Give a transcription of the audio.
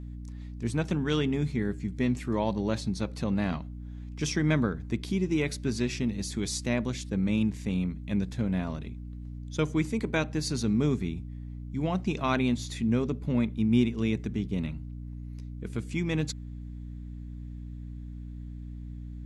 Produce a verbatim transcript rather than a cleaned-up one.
There's nothing really new here if you've been through all the lessons up till now. Just remember, the key to the exposition is to establish the main theme and the tonality. So if we think about this as a movie, you want the audience to know the point immediately at the beginning. If a few minutes